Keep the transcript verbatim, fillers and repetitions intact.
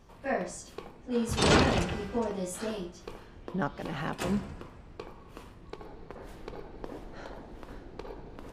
First, please return before this date. Not gonna happen.